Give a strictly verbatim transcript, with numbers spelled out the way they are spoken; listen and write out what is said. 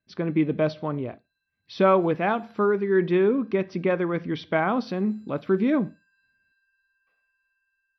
It's going to be the best one yet. So without further ado, get together with your spouse and let's review.